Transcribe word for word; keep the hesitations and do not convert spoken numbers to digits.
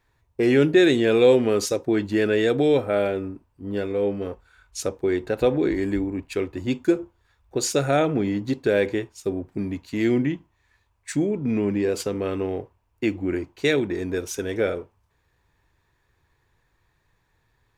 E yontere nyalawma sappo e jeena yabo ha nyalawma sappo e tatabo e lewru colte hikka ko saha mo yejjitaake sabu pundi kewndi cuudnodi asamano e gure kewde e nder Sénégal.